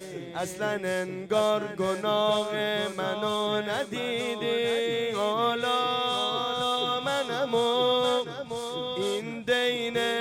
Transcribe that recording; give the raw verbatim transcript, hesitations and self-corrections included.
اصلا انگار گناه منو ندیدی، حالا منمو این دین